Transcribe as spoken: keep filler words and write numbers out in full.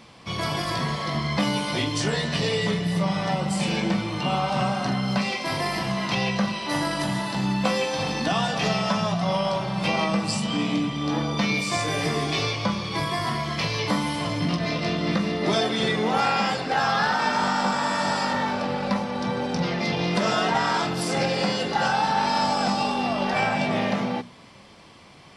Been drinking far too much. Neither of us need what we say. Where you are now, collapsing love.